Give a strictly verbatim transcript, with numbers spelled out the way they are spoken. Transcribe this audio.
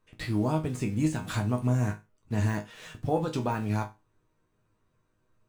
ถือว่าเป็นสิ่งที่สำคัญมากๆนะฮะเพราะว่าปัจจุบันครับ